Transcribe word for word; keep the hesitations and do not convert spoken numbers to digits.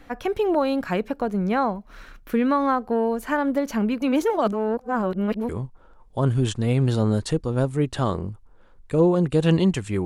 캠핑 모임 가입했거든요. 불멍하고 사람들 장비 매신 거도. One whose name is on the tip of every tongue. Go and get an interview.